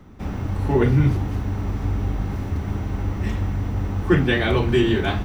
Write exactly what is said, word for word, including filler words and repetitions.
คุณคุณยังอารมณ์ดีอยู่นะ